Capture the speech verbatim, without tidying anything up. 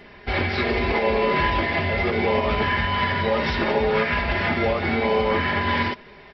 Everyone, once more, one more.